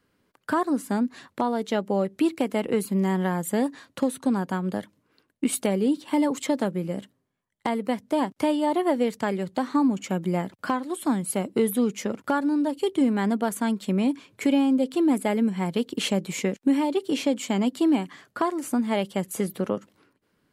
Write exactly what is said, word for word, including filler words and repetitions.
Karlson balaca boy, bir qədər özündən razı, tosqun adamdır. Üstəlik, hələ uça da bilir. Əlbəttə, təyyarə və vertolyotda hamı uça bilər. Karlson isə özü uçur. Qarnındakı düyməni basan kimi kürəyindəki məzəli mühərrik işə düşür. Mühərrik işə düşənə kimi Karlson hərəkətsiz durur.